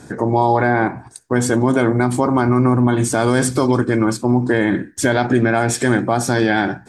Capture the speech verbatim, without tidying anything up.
Como ahora, pues hemos de alguna forma no normalizado esto porque no es como que sea la primera vez que me pasa, ya